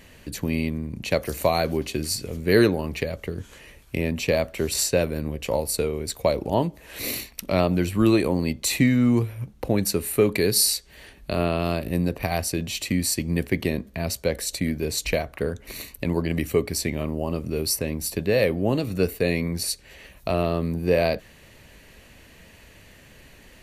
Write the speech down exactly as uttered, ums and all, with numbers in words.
between chapter five, which is a very long chapter, and chapter seven, which also is quite long. Um, there's really only two points of focus uh, in the passage, two significant aspects to this chapter, and we're going to be focusing on one of those things today. One of the things um, that